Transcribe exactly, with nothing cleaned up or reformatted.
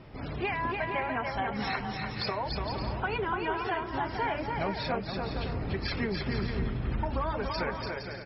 Yeah, but there are no such. So? So? Oh, you know, no such, no such. No such. Excuse me. Hold on a sec.